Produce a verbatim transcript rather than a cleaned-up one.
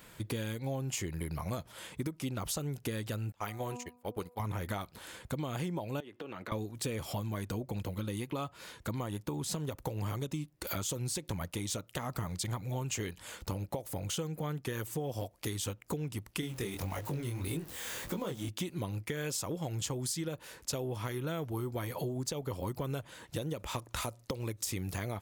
嘅安全聯盟啦，亦都建立新嘅印太安全夥伴關係噶。咁啊，希望咧亦都能夠即係捍衛到共同嘅利益啦。咁啊，亦都深入共享一啲誒信息同埋技術，加強整合安全同國防相關嘅科學技術、工業基地同埋供應鏈。咁啊，而結盟嘅首項措施咧，就係咧會為澳洲嘅海軍咧引入核核動力潛艇啊，